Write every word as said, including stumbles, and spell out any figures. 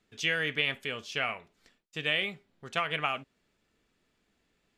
Jerry Banfield Show. Today, we're talking about